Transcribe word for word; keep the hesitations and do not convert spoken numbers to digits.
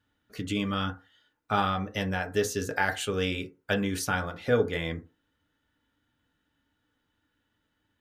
Kojima, um, and that this is actually a new Silent Hill game.